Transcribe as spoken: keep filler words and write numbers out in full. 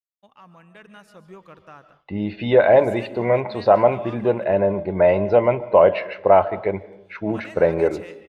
Die vier Einrichtungen zusammen bilden einen gemeinsamen deutschsprachigen Schulsprengel.